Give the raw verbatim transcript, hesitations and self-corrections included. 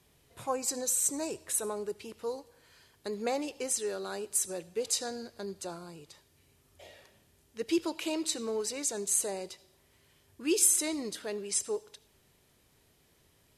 poisonous snakes among the people, and many Israelites were bitten and died. The people came to Moses and said, "We sinned when we spoke